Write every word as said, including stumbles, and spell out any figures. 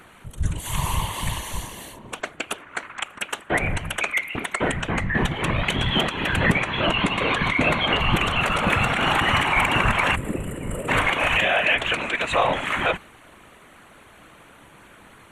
Yeah, action with the assault.